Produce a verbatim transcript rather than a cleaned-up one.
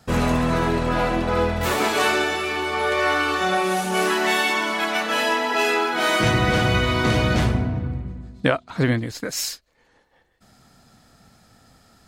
では、はじめのニュースです。